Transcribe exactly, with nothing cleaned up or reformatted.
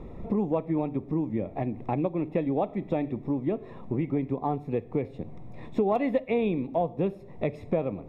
prove what we want to prove here. And I'm not going to tell you what we're trying to prove here. We're going to answer that question. So what is the aim of this experiment?